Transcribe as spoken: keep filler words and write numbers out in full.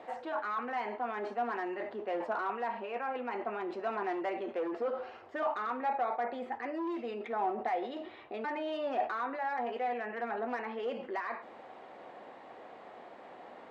First Amla ఎంత మంచిదో మనందరికీ తెలుసు, ఆమ్లా హెయిర్ ఆయిల్ ఎంత మంచిదో మనందరికీ తెలుసు. సో ఆమ్లా ప్రాపర్టీస్ అన్నీ దీంట్లో ఉంటాయి. కానీ ఆమ్లా హెయిర్ ఆయిల్ ఉండడం వల్ల మన హెయిర్ బ్లాక్